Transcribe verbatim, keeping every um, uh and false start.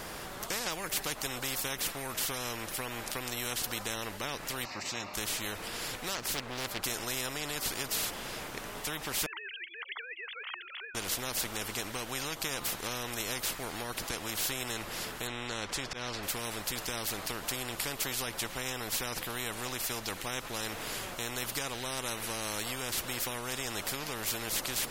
Yeah, we're expecting beef exports um, from from the U S to be down about three percent this year. Not significantly. I mean, it's it's three percent. That it's not significant, but we look at um, the export market that we've seen in in uh, two thousand twelve and two thousand thirteen, and countries like Japan and South Korea have really filled their pipeline, and they've got a lot of uh, U S beef already in the coolers, and it's just